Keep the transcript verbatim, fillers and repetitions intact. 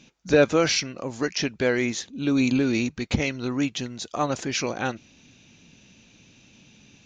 Their version of Richard Berry's "Louie, Louie" became the region's unofficial anthem.